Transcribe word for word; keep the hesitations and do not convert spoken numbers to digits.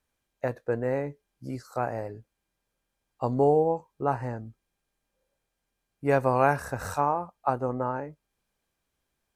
et bnei Yisrael. Amor lahem. Yevarechecha Adonai